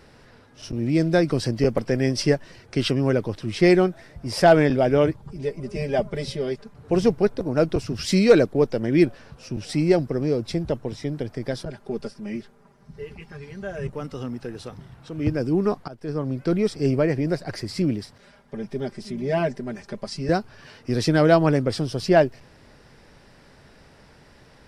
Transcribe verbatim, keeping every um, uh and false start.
su vivienda y con sentido de pertenencia, que ellos mismos la construyeron y saben el valor y le, y le tienen el aprecio a esto. Por supuesto, con un alto subsidio a la cuota MEVIR, subsidia un promedio de ochenta por ciento en este caso a las cuotas MEVIR. ¿Estas viviendas de cuántos dormitorios son? Son viviendas de uno a tres dormitorios y hay varias viviendas accesibles, por el tema de accesibilidad, el tema de la discapacidad, y recién hablábamos de la inversión social.